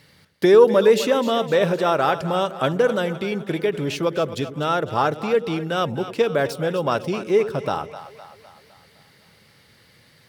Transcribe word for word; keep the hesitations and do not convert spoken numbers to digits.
તેઓ મલેશિયામાં બે હજાર આઠમાં અંડર નાઇન્ટીન ક્રિકેટ વિશ્વ કપ જીતનાર ભારતીય ટીમના મુખ્ય બેટ્સમેનોમાંથી એક હતા.